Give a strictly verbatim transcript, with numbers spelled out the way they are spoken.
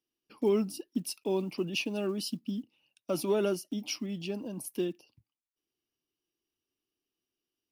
holds its own traditional recipe, as well as each region and state.